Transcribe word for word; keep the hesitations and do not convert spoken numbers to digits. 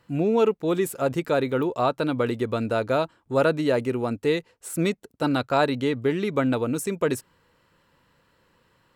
ಮೂವರು ಪೊಲೀಸ್ ಅಧಿಕಾರಿಗಳು ಆತನ ಬಳಿಗೆ ಬಂದಾಗ, ವರದಿಯಾಗಿರುವಂತೆ ಸ್ಮಿತ್ ತನ್ನ ಕಾರಿಗೆ ಬೆಳ್ಳಿ ಬಣ್ಣವನ್ನು ಸಿಂಪಡಿಸುತ್ತಿದ್ದನು.